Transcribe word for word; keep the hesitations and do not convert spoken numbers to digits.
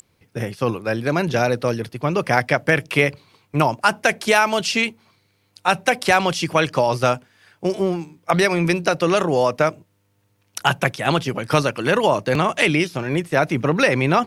devi solo dargli da mangiare, toglierti quando cacca, perché no, attacchiamoci, attacchiamoci qualcosa. Un, un, abbiamo inventato la ruota, attacchiamoci qualcosa con le ruote, no? E lì sono iniziati i problemi, no?